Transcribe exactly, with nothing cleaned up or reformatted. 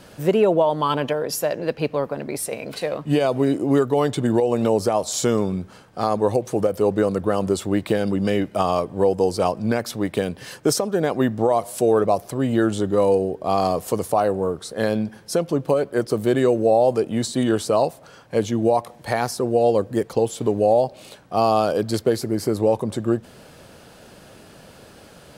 video wall monitors that, that people are going to be seeing too. Yeah, we, we're going to be rolling those out soon. Uh, we're hopeful that they'll be on the ground this weekend. We may uh, roll those out next weekend. There's something that we brought forward about three years ago uh, for the fireworks. And simply put, it's a video wall that you see yourself as you walk past the wall or get close to the wall. Uh, it just basically says, "Welcome to Greek."